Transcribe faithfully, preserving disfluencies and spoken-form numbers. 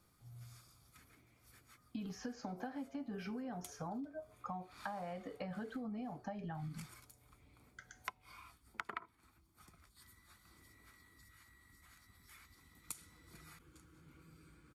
Ils se sont arrêtés de jouer ensemble quand Aed est retourné en Thaïlande.